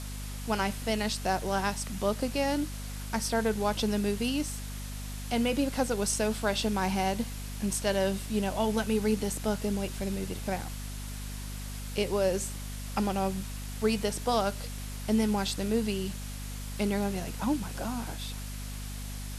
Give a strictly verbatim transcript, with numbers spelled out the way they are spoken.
when I finished that last book again, I started watching the movies, and maybe because it was so fresh in my head, instead of, you know, oh, let me read this book and wait for the movie to come out, it was, I'm going to read this book and then watch the movie, and you're going to be like, oh my gosh,